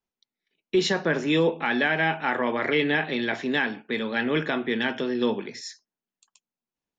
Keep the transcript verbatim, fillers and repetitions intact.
Ella perdió a Lara Arruabarrena en la final, pero ganó el campeonato de dobles.